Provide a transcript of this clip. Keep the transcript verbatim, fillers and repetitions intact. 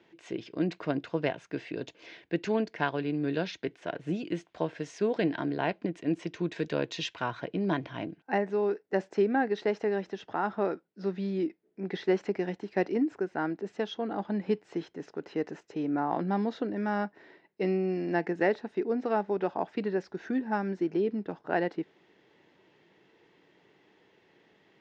hitzig und kontrovers geführt, betont Caroline Müller-Spitzer. Sie ist Professorin am Leibniz-Institut für Deutsche Sprache in Mannheim. Also das Thema geschlechtergerechte Sprache sowie Geschlechtergerechtigkeit insgesamt ist ja schon auch ein hitzig diskutiertes Thema. Und man muss schon immer in einer Gesellschaft wie unserer, wo doch auch viele das Gefühl haben, sie leben doch relativ